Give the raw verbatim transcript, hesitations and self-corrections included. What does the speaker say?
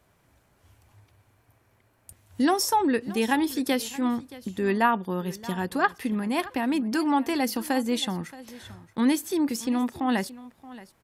L'ensemble des ramifications de l'arbre respiratoire pulmonaire permet d'augmenter la surface d'échange. On estime que si l'on prend la